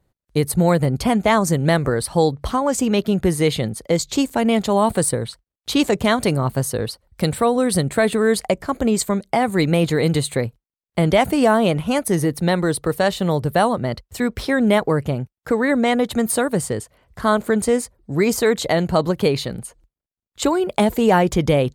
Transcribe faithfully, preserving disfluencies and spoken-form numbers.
Its more than ten thousand members hold policy-making positions as chief financial officers, chief accounting officers, controllers, and treasurers at companies from every major industry. And F E I enhances its members' professional development through peer networking, career management services, conferences, research, and publications. Join F E I today